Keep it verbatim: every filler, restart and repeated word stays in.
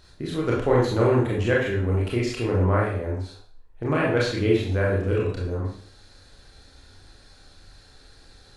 These were the points known and conjectured when the case came into my hands, and my investigations added little to them.